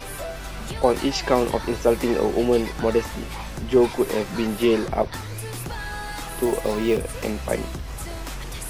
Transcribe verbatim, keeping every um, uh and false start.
On each count of insulting a woman's modesty, Joe could have been jailed up to a year and fined.